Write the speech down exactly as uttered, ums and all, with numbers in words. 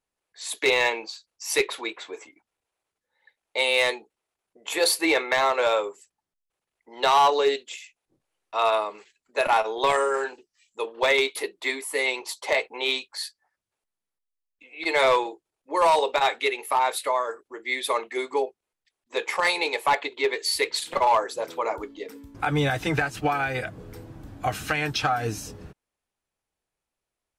spends six weeks with you. And just the amount of knowledge um, that I learned, the way to do things, techniques. You know, we're all about getting five-star reviews on Google. The training, if I could give it six stars, that's what I would give it. I mean, I think that's why a franchise